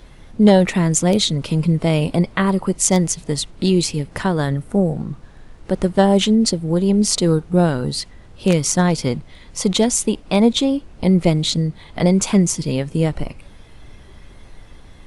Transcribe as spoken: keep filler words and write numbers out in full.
No translation can convey an adequate sense of this beauty of color and form, but the versions of William Stewart Rose, here cited, suggest the energy, invention, and intensity of the epic.